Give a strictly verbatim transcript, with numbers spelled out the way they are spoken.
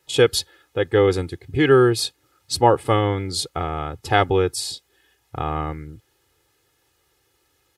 chips that goes into computers, smartphones, uh, tablets, um,